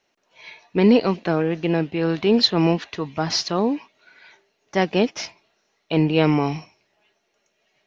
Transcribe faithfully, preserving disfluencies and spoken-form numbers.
Many of the original buildings were moved to Barstow, Daggett and Yarmouth.